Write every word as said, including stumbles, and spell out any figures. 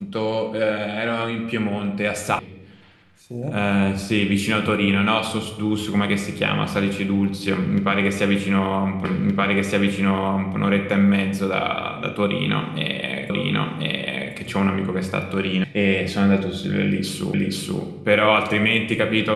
eh, ero in Piemonte, a Sa, Sì. eh, sì, vicino a Torino, no? Sos Dus, come che si chiama? Salice Dulce, mi pare che sia vicino, un po'- mi pare che sia vicino a un po' un'oretta e mezzo da, da Torino, e, Torino, e che c'ho un amico che sta a Torino, e sono andato su- lì su, lì su, però altrimenti, capito?